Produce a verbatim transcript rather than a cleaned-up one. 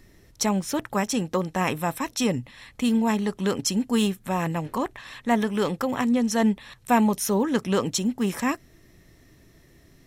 Trong suốt quá trình tồn tại và phát triển thì ngoài lực lượng chính quy và nòng cốt là lực lượng công an nhân dân và một số lực lượng chính quy khác,